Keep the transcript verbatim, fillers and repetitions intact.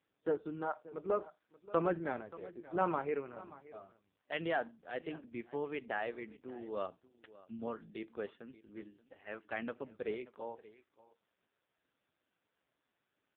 सुनना मतलब समझ में आना चाहिए, इतना माहिर होना. And yeah, I think before we dive into uh, more deep questions, we'll have kind of a break of